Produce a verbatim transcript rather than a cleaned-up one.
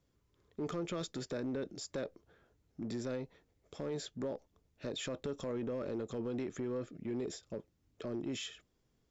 in contrast to standard step design, points blocks had shorter corridors and accommodated fewer units of on each